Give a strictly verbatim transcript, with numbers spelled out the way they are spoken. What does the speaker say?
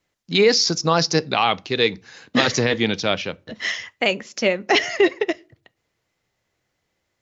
Yes, it's nice to. No, I'm kidding. Nice to have you, Natasha. Thanks, Tim.